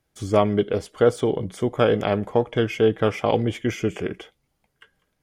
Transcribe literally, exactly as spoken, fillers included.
Zusammen mit Espresso und Zucker in einem Cocktailshaker schaumig geschüttelt.